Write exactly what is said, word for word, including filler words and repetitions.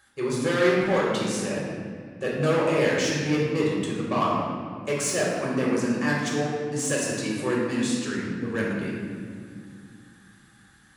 It was very important, he said, that no air should be admitted to the body, except when there was an actual necessity for administering the remedy.